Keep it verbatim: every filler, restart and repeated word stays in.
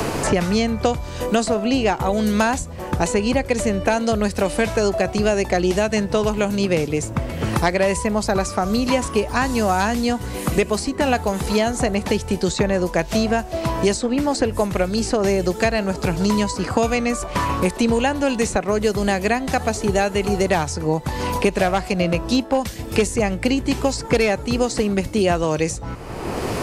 El distanciamiento nos obliga aún más a seguir acrecentando nuestra oferta educativa de calidad en todos los niveles. Agradecemos a las familias que año a año depositan la confianza en esta institución educativa y asumimos el compromiso de educar a nuestros niños y jóvenes, estimulando el desarrollo de una gran capacidad de liderazgo, que trabajen en equipo, que sean críticos, creativos e investigadores.